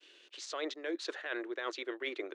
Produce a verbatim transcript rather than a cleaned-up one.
He signed notes of hand without even reading them.